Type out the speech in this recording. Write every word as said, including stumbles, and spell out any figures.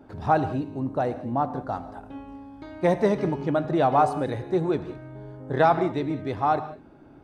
देखभाल ही उनका एकमात्र काम था। कहते हैं कि मुख्यमंत्री आवास में रहते हुए भी राबड़ी देवी बिहार